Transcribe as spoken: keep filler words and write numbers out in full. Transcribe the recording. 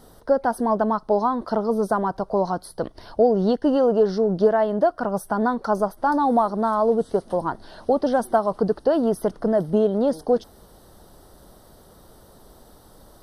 тасымалдамақ болған қырғыз азаматы қолға түсті. Ол екі келіге жуық героинді Қырғызстаннан Қазақстан аумағына алып өтпек болған. отыз жастағы күдікті есірткіні беліне скотч